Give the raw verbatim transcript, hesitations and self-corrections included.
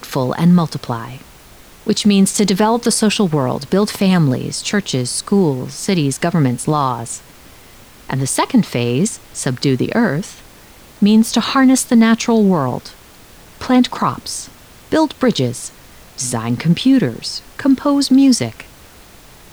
full and multiply, which means to develop the social world, build families, churches, schools, cities, governments, laws. And the second phase, subdue the earth, means to harness the natural world, plant crops, build bridges, design computers, compose music.